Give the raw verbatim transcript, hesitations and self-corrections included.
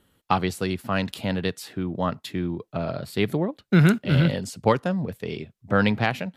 obviously find candidates who want to uh, save the world mm-hmm, and mm-hmm. support them with a burning passion.